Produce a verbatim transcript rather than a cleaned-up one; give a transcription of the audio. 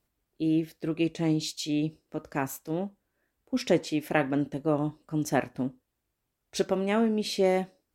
i w drugiej części podcastu puszczę Ci fragment tego koncertu. Przypomniały mi się